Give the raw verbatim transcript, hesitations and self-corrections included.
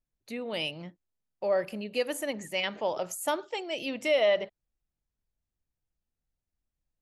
doing, or can you give us an example of something that you did